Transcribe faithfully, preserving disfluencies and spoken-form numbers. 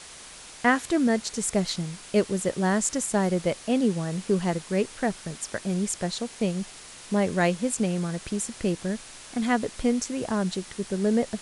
After much discussion, it was at last decided that anyone who had a great preference for any special thing might write his name on a piece of paper and have it pinned to the object with the limit of